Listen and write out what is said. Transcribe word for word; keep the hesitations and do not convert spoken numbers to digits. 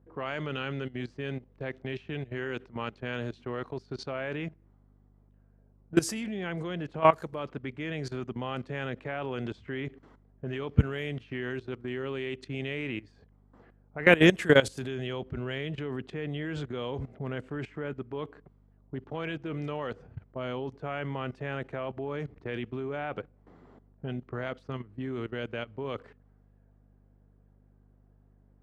Crime, and I'm the museum technician here at the Montana Historical Society. This evening I'm going to talk about the beginnings of the Montana cattle industry and the open range years of the early eighteen eighties. I got interested in the open range over ten years ago when I first read the book We Pointed Them North by old-time Montana cowboy Teddy Blue Abbott. And perhaps some of you have read that book.